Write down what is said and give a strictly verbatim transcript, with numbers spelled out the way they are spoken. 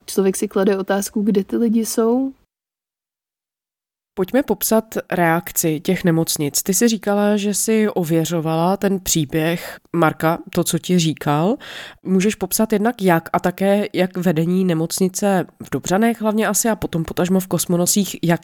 člověk si klade otázku, kde ty lidi jsou. Pojďme popsat reakci těch nemocnic. Ty jsi říkala, že jsi ověřovala ten příběh Marka, to, co ti říkal. Můžeš popsat jednak jak a také jak vedení nemocnice v Dobřanech hlavně asi a potom potažmo v Kosmonosích, jak